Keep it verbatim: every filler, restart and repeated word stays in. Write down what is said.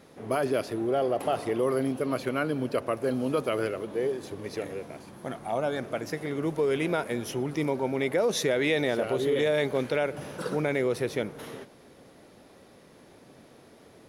vaya a asegurar la paz y el orden internacional en muchas partes del mundo a través de, la, de sus misiones de paz. Bueno, ahora bien, parece que el Grupo de Lima en su último comunicado se aviene a se la aviene. posibilidad de encontrar una negociación.